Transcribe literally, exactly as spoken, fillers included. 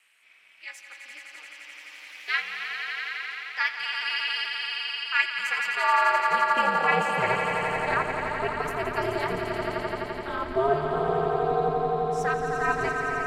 Ya seperti itu. Dan tadi pagi saya sudah bikin request ya, request dari kalian. Namun sampai